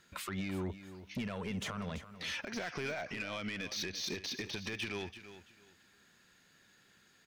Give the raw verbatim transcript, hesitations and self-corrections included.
for you, you know, internally. Exactly that. You know, I mean, it's it's it's it's a digital